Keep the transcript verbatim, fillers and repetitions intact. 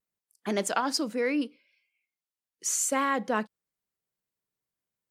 And it's also very sad documentary.